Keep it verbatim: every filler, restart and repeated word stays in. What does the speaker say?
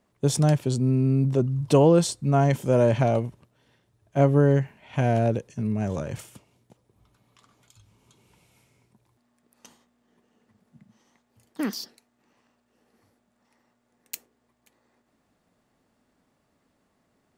This knife is the dullest knife that I have ever had in my life. Gosh.